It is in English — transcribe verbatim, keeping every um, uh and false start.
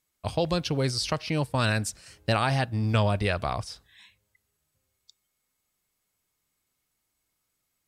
a whole bunch of ways of structuring your finance that I had no idea about.